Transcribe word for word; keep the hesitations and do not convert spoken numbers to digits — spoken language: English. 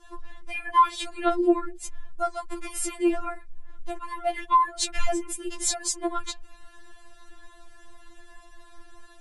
They're not shooting on boards, but look what they say they are. They're gonna run an arms, your peasants, leading source in the watch.